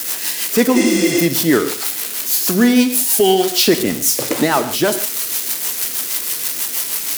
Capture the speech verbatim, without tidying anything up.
Take a look at what we did here. Three full chickens. Now, just